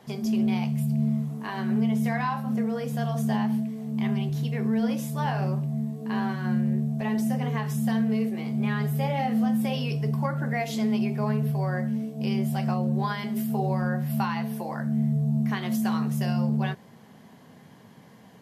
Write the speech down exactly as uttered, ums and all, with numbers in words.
into next. Um, I'm going to start off with the really subtle stuff, and I'm going to keep it really slow, um, but I'm still going to have some movement. Now, instead of, let's say you, the chord progression that you're going for is like a one, four, five, four kind of song. So what I'm